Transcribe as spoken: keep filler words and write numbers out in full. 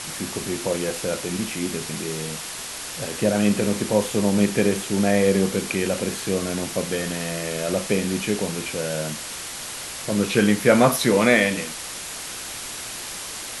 scopri poi di essere appendicite, quindi eh, chiaramente non ti possono mettere su un aereo perché la pressione non fa bene all'appendice quando c'è quando c'è l'infiammazione.